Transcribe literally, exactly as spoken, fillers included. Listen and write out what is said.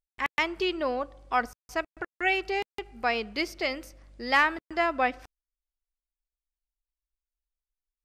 antinodes are separated by a distance lambda by